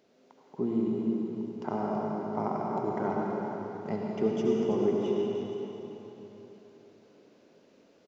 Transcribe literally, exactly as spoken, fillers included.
Kui Tapakura and Teochew porridge.